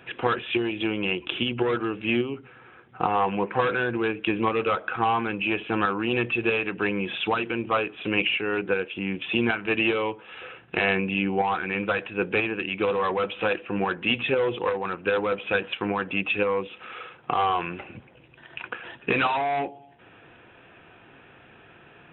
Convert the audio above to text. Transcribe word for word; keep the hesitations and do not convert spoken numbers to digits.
part series doing a keyboard review. Um, we're partnered with Gizmodo dot com and G S M Arena today to bring you swipe invites, to make sure that if you've seen that video and you want an invite to the beta, that you go to our website for more details, or one of their websites for more details. Um, in all